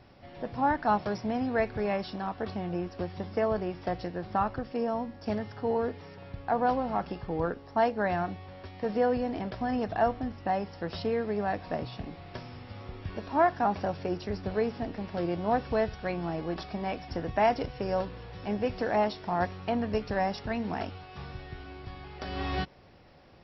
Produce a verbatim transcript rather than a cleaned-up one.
The park offers many recreation opportunities with facilities such as a soccer field, tennis courts, a roller hockey court, playground, pavilion, and plenty of open space for sheer relaxation. The park also features the recent completed Northwest Greenway, which connects to the Badgett Field and Victor Ashe Park and the Victor Ashe Greenway.